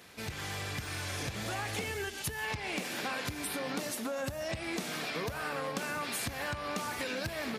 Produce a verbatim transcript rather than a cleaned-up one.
Back in the day, I used to misbehave, ride around town like a lemon.